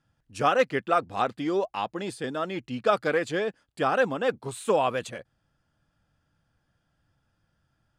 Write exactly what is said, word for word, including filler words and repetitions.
જ્યારે કેટલાક ભારતીયો આપણી સેનાની ટીકા કરે છે, ત્યારે મને ગુસ્સો આવે છે.